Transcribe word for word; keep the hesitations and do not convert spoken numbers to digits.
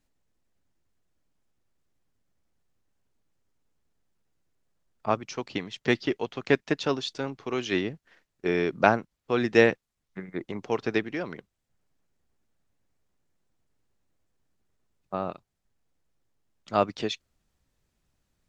Abi çok iyiymiş. Peki AutoCAD'te çalıştığım projeyi e, ben Solid'e e, import edebiliyor muyum? Aa, abi keşke